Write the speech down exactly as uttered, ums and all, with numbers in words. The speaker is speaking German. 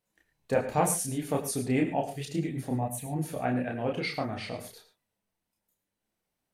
Der Pass liefert zudem auch wichtige Informationen für eine erneute Schwangerschaft.